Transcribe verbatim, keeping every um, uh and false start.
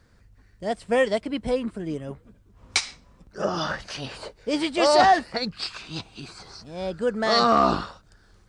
That's very, that could be painful, you know. Oh, jeez. Is it yourself? Oh, thank Jesus. Yeah, good man. Oh.